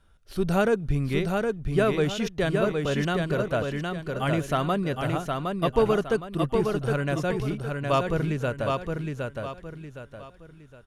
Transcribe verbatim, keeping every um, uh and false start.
सुधारक भिंगे या वैशिष्ट्यांवर परिणाम करतात आणि सामान्यतः अपवर्तक त्रुटी सुधारण्यासाठी वापरली जातात.